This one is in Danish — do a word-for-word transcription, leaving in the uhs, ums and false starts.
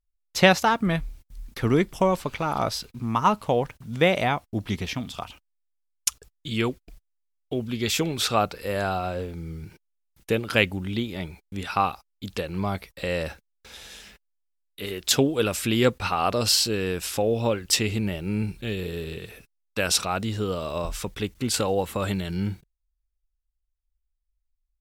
Til at starte med, kan du ikke prøve at forklare os meget kort, hvad er obligationsret? Jo, obligationsret er øhm, den regulering, vi har i Danmark af øh, to eller flere parters øh, forhold til hinanden, øh, deres rettigheder og forpligtelser over for hinanden.